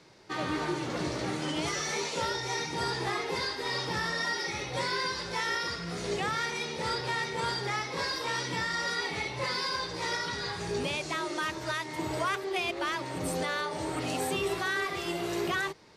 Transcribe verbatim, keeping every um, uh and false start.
მე დავმართლა თუ ახდება უცნაური სიზმარი